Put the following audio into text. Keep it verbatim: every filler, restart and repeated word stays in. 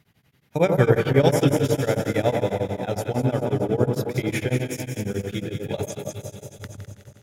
However, he also described the album as one that rewards patience and repeated lessons.